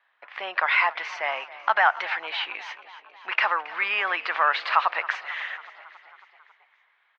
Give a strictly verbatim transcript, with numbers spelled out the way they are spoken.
think or have to say about different issues. We cover really diverse topics.